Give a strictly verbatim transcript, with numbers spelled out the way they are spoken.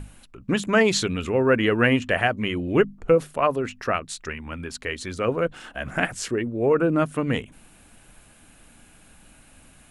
But Miss Mason has already arranged to have me whip her father's trout stream when this case is over, and that's reward enough for me.